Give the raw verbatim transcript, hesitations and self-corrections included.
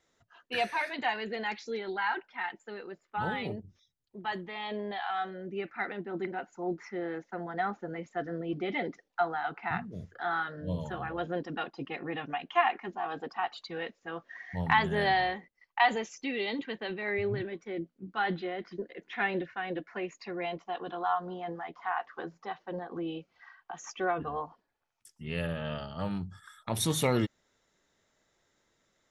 The apartment I was in actually allowed cats, so it was Oh, fine. But then um, the apartment building got sold to someone else, and they suddenly didn't allow cats. oh, Um, so I oh, wasn't about to get rid of my cat because I was attached to it. So oh as man. a as a student with a very Mhm. limited budget, trying to find a place to rent that would allow me and my cat was definitely a struggle. Yeah, I'm I'm so sorry